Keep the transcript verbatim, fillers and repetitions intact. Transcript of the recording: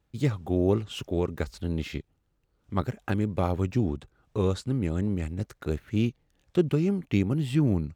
یہِ گول سکور گژھنہٕ نِش، مگر امہِ باوجوٗد ٲس نہٕ میٲنۍ محنت کٲفی تہٕ دویم ٹیمن زیوٗن۔